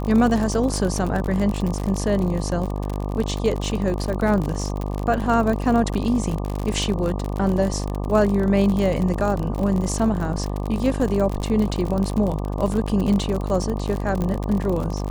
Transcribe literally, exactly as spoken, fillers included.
Your mother has also some apprehensions concerning yourself, which yet she hopes are groundless, but however cannot be easy, if she would, unless, while you remain here in the garden or in this summer house, you give her the opportunity once more of looking into your closet, your cabinet, and drawers.